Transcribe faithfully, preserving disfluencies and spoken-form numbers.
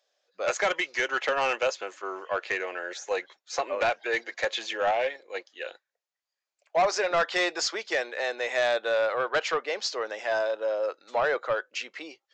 But that's got to be good return on investment for arcade owners. Like, something oh, that yeah. big that catches your eye, like, yeah. Well, I was in an arcade this weekend, and they had, uh, or a retro game store, and they had uh, Mario Kart G P.